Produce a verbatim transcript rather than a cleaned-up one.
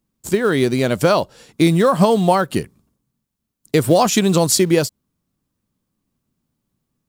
theory of the N F L. In your home market, if Washington's on C B S